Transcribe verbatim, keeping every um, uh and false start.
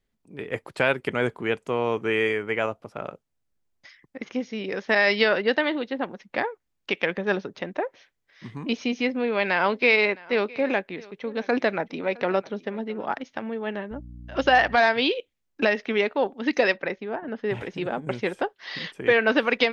eh, escuchar que no he descubierto de décadas pasadas. Es que sí, o sea, yo, yo también escucho esa música, que creo que es de los ochentas, Ujú. y sí, sí es muy buena, aunque digo que la que yo escucho que es alternativa y que habla otros temas, digo, ay, está muy buena, ¿no? O sea, para mí la describiría como música depresiva, no soy depresiva, por cierto, Sí. pero no sé por qué